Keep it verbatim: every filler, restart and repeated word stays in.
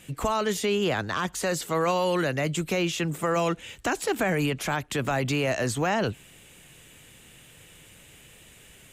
equality and access for all and education for all. That's a very attractive idea as well.